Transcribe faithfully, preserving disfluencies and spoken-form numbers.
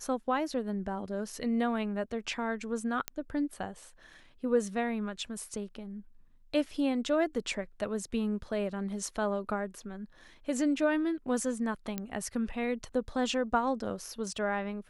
himself wiser than Baldos in knowing that their charge was not the princess, he was very much mistaken. If he enjoyed the trick that was being played on his fellow guardsmen, his enjoyment was as nothing as compared to the pleasure Baldos was deriving